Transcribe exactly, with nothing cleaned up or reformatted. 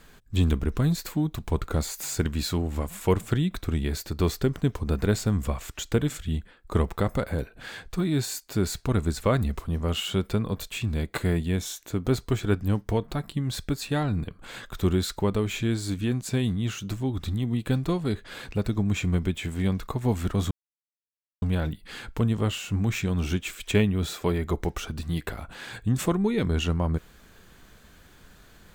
Dzień dobry Państwu, tu podcast z serwisu W A W for Free, który jest dostępny pod adresem w a w cztery free kropka p l. To jest spore wyzwanie, ponieważ ten odcinek jest bezpośrednio po takim specjalnym, który składał się z więcej niż dwóch dni weekendowych, dlatego musimy być wyjątkowo wyrozumiali, ponieważ musi on żyć w cieniu swojego poprzednika. Informujemy, że mamy